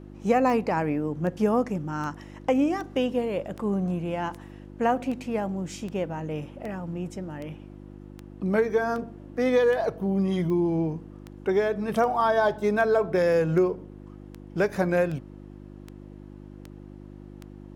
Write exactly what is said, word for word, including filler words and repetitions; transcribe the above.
ရက်လိုက်တာတွေကိုမပြောခင်မှာအရင်ကပေးခဲ့တဲ့အကူအညီတွေကဘယ်လောက်ထိထိရောက်မှုရှိခဲ့ပါလဲအဲ့ဒါကိုမေးချင်ပါတယ်အမေရိကန်ပေးခဲ့တဲ့အကူအညီကိုတကယ်နှစ်ထောင်အားရကျင်းနဲ့လောက်တယ်လို့လက်ခံတဲ့